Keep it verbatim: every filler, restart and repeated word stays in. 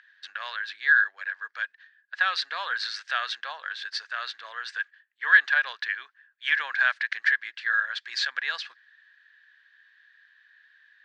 thousand dollars a year or whatever, but a thousand dollars is a thousand dollars. It's a thousand dollars that you're entitled to. You don't have to contribute to your R S P. Somebody else will.